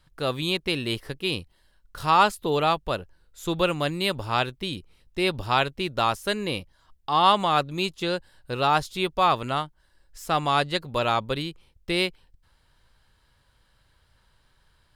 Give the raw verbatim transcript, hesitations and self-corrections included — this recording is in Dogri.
कवियें ते लेखकें, खास तौरा पर सुब्रमण्य भारती ते भारतीदासन ने आम आदमी च राश्ट्री भावना, समाजक बराबरी ते